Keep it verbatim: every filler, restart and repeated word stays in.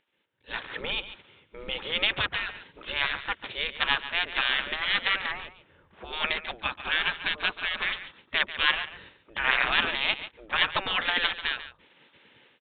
लक्ष्मी, मुझे नहीं पता जे आप ठीक रास्ते जाने या नहीं। फोन एक बकरा रास्ते पर से ते पर ड्राइवर ने गलत मोड़ ले लगता।